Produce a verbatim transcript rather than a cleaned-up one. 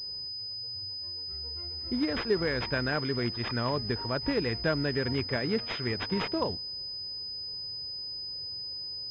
Если вы останавливаетесь на отдых в отеле, там наверняка есть шведский стол.